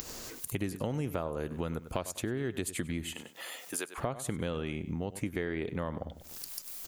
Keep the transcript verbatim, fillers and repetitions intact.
It is only valid when the posterior distribution is approximately multivariate normal.